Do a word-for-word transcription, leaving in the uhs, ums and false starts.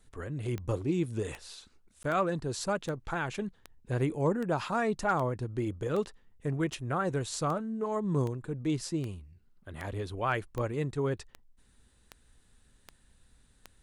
When he believed this, fell into such a passion that he ordered a high tower to be built, in which neither sun nor moon could be seen, and had his wife put into it.